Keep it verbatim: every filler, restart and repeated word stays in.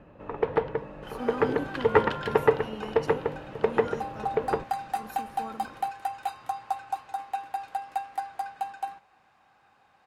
Su nombre común es helecho nido de pájaro por su forma.